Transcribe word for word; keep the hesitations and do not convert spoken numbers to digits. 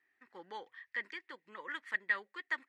của Bộ cần tiếp tục nỗ lực phấn đấu quyết tâm